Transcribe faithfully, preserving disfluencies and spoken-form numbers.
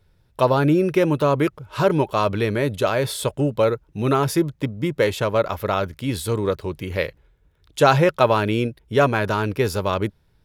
قوانین کے مطابق ہر مقابلے میں جائے ثقوپر پر مناسب طبی پیشہ ور افراد کی ضرورت ہوتی ہے، چاہے قوانین یا میدان کے ضوابط